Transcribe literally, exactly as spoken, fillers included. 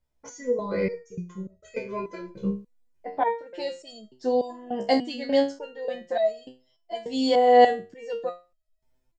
fácil ou é tipo, porque é que vão tanto? Epá, porque assim, tu, antigamente quando eu entrei, havia, por exemplo,